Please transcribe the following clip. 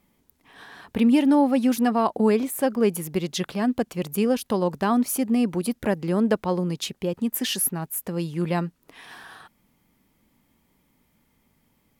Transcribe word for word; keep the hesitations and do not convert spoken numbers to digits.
Премьер Нового Южного Уэльса Глэдис Береджиклян подтвердила, что локдаун в Сиднее будет продлен до полуночи пятницы шестнадцатого июля.